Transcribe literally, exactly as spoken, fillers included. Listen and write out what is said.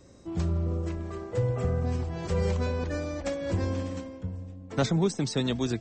Нашим гостем сёння будзе